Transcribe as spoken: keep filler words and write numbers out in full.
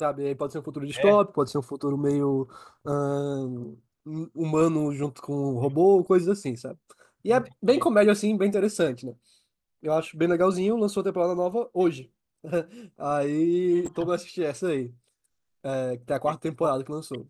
sabe? Aí pode ser um futuro É, distópico, pode ser um futuro meio ahn, hum, humano junto com um robô, coisas assim, sabe? E é bem entendi. comédia, assim, bem interessante, né? Eu acho bem legalzinho, lançou a temporada nova hoje. Aí, tô pra assistir essa aí, é, que é a quarta temporada que lançou.